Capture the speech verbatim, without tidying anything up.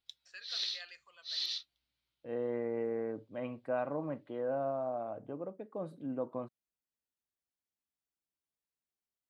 ¿Cerca o te queda lejos la playa? Eh, en carro me queda, yo creo que cons- lo